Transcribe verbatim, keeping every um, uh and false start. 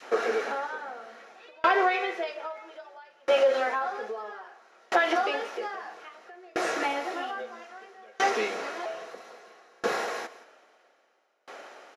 Oh. Why do Raymond say, oh, we don't like it because our house will blow up? I'm just being stupid. How come it's smoking?